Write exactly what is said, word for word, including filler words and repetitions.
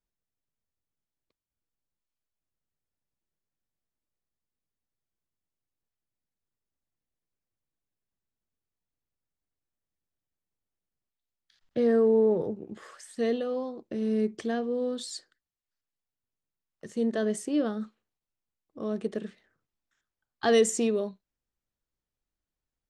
Eh, u- uf, celo, eh, clavos, cinta adhesiva. ¿O a qué te refieres? Adhesivo.